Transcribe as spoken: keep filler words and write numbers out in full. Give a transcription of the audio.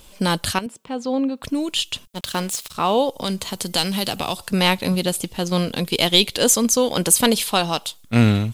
einer Transperson geknutscht, einer Transfrau, und hatte dann halt aber auch gemerkt, irgendwie, dass die Person irgendwie erregt ist und so. Und das fand ich voll hot. Mhm.